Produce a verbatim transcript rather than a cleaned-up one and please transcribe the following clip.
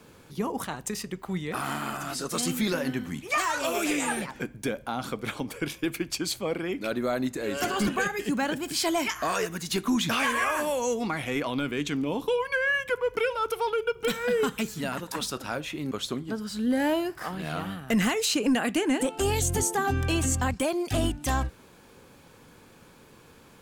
Yoga tussen de koeien. Ah, dat was die villa in de Brie. Ja, ja, oh, ja, ja, ja. De aangebrande ribbetjes van Rick. Nou, die waren niet te eten. Dat was de barbecue bij dat witte chalet. Oh ja, met die jacuzzi. Ah, ja. Oh, maar hé hey, Anne, weet je hem nog? Oh nee, ik heb mijn bril laten vallen in de beek. Ja, dat was dat huisje in Bastogne. Dat was leuk. Oh ja. ja. Een huisje in de Ardennen? De eerste stap is Ardennen-etap.